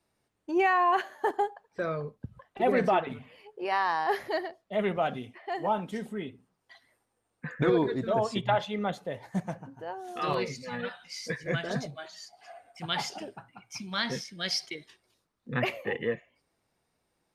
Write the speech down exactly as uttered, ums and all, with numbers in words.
Yeah. So everybody. Yeah. Everybody. One, two, three. Do itashimashite. Do itashimashite. Yes.